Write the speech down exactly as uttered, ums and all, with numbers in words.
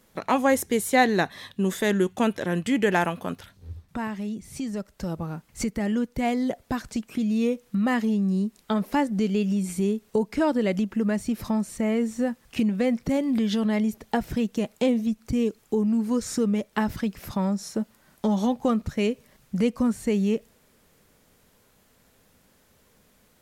Envoyé spécial nous fait le compte rendu de la rencontre. Paris, six octobre. C'est à l'hôtel particulier Marigny, en face de l'Élysée, au cœur de la diplomatie française, qu'une vingtaine de journalistes africains invités au nouveau sommet Afrique-France ont rencontré des conseillers